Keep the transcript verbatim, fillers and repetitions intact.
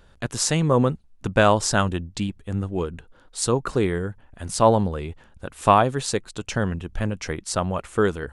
At the same moment, the bell sounded deep in the wood, so clear and solemnly that five or six determined to penetrate somewhat further.